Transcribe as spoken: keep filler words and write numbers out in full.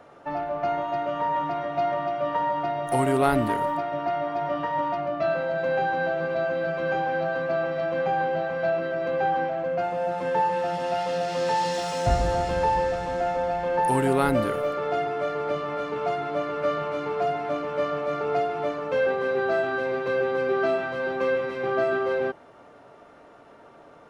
Audiolandia. Audiolandia.